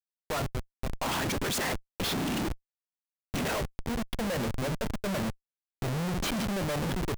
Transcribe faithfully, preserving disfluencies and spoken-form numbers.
one hundred percent 是 you know 根本我们根本轻轻的我们就